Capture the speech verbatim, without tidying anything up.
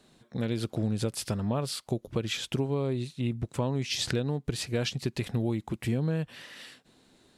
нали, за колонизацията на Марс, колко пари ще струва и, и буквално изчислено при сегашните технологии, които имаме,